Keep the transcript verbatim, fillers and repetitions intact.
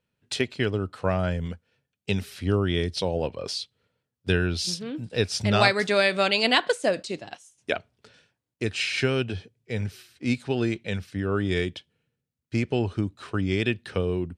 particular crime infuriates all of us. There's, mm-hmm. it's and not. And why we're doing voting an episode to this. Yeah. It should inf- equally infuriate people who created code